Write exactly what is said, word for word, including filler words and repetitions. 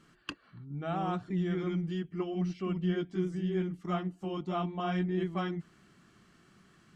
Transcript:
Nach ihrem Diplom studierte sie in Frankfurt am Main Evangel